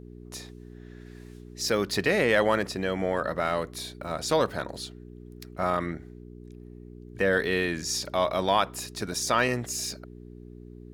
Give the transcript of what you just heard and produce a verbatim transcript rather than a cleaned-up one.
So today I wanted to know more about uh, solar panels. Um, there is a, a lot to the science